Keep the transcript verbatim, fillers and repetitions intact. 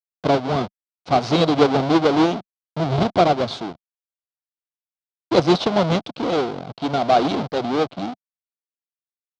para alguma fazenda de algum amigo ali no Rio Paraguaçu. E às vezes tinha um momento que eu, aqui na Bahia, no interior aqui,